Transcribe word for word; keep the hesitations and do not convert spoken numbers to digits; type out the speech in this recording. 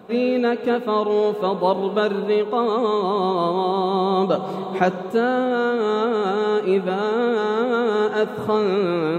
الذين كفروا فضرب الرقاب حتى إذا أثخنتم